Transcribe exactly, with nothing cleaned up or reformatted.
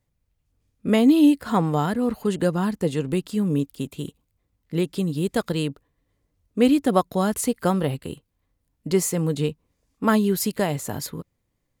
मैंने एक हमवार और खुशगवार तजुर्बे की उम्मीद की थी, लेकिन ये तकरीब मेरी तवक्कुआत से कम रह गई, जिससे मुझे मायूसी का एहसास हुआ।